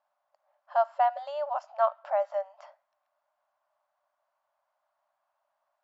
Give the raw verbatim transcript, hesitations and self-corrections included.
Her family was not present.